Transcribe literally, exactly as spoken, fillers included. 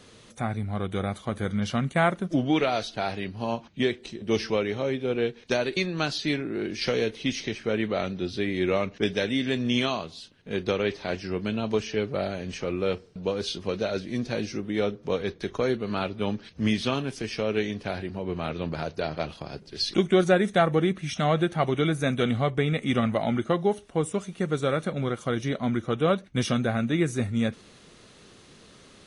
تحریم ها را دارد خاطر نشان کرد. عبور از تحریم ها یک دشواری هایی داره. در این مسیر شاید هیچ کشوری به اندازه ایران به دلیل نیاز دارای تجربه نباشه و انشالله با استفاده از این تجربیات با اتکای به مردم میزان فشار این تحریم ها به مردم به حداقل خواهد رسید. دکتر ظریف درباره پیشنهاد تبادل زندانی ها بین ایران و آمریکا گفت پاسخی که وزارت امور خارجه آمریکا داد نشان دهنده ذهنیت